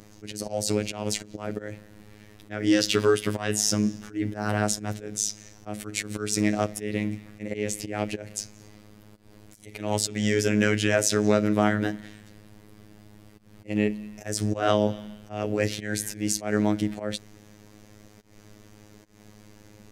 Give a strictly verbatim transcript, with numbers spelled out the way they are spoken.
which is also a JavaScript library. Now, E S Traverse provides some pretty badass methods uh, for traversing and updating an A S T object. It can also be used in a Node.js or web environment. And it as well uh, adheres to the SpiderMonkey parse.